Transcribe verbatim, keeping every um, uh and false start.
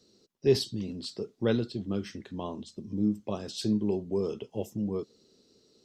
This means that relative motion commands that move by a symbol or word often work